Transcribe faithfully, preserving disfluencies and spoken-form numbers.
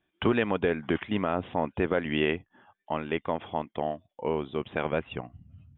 Tous les modèles de climat sont évalués en les confrontant aux observations.